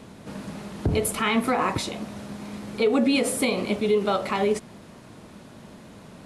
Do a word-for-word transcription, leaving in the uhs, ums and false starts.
It's time for action. It would be a sin if you didn't vote Kylie